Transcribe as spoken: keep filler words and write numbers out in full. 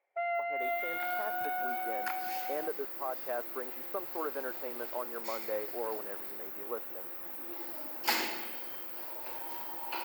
Had a fantastic weekend, and that this podcast brings you some sort of entertainment on your Monday or whenever you may be listening.